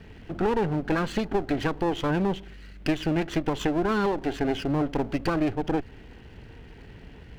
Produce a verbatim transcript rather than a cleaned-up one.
Folclore es un clásico que ya todos sabemos que es un éxito asegurado, que se le sumó el Tropical y es otro